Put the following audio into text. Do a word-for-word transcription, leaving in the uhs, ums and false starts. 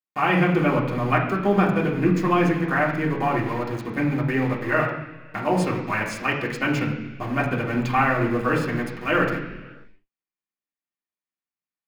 I have developed an electrical method of neutralizing the gravity of a body while it is within the field of the Earth, and also, by a slight extension, a method of entirely reversing its polarity.